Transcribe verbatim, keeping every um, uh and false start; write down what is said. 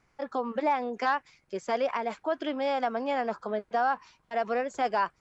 con Blanca, que sale a las cuatro y media de la mañana, nos comentaba, para ponerse acá.